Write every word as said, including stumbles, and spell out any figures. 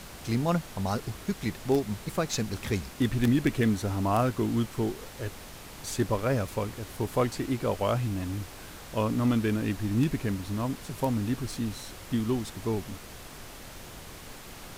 Glimrende og meget uhyggeligt våben i for eksempel krig. Epidemibekæmpelse har meget gået ud på at separere folk, at få folk til ikke at røre hinanden. Og når man vender epidemibekæmpelsen om, så får man lige præcis biologiske våben.